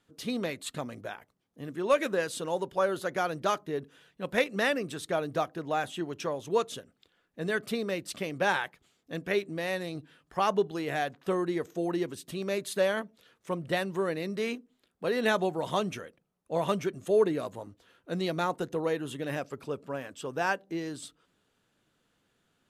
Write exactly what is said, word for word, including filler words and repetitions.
teammates coming back. And if you look at this and all the players that got inducted, you know, Peyton Manning just got inducted last year with Charles Woodson, and their teammates came back. And Peyton Manning probably had thirty or forty of his teammates there from Denver and Indy, but he didn't have over one hundred or one hundred forty of them, and the amount that the Raiders are going to have for Cliff Branch. So that is